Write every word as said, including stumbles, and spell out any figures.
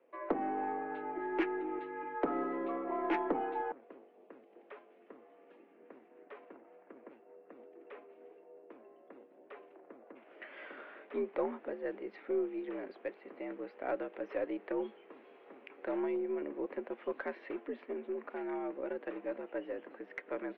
Então, rapaziada, esse foi o vídeo, mano. Espero que vocês tenham gostado, rapaziada. Então, tamo aí, mano. Vou tentar focar cem por cento no canal agora, tá ligado, rapaziada? Com esse equipamento